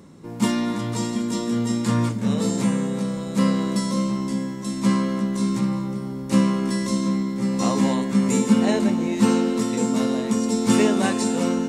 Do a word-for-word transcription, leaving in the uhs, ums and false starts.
I walk the avenue till my legs feel like stone.